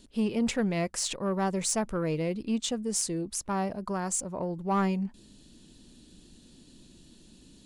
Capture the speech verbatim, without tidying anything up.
He intermixed, or rather separated, each of the soups by a glass of old wine.